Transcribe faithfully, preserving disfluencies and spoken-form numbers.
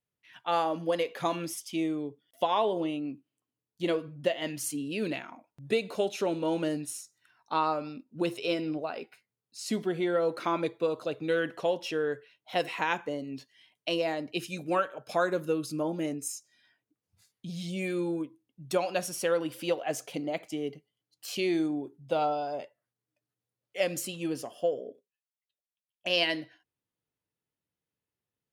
um, when it comes to following, you know, the M C U now. Big cultural moments um, within like superhero comic book, like nerd culture have happened. And if you weren't a part of those moments, you don't necessarily feel as connected to the M C U as a whole. And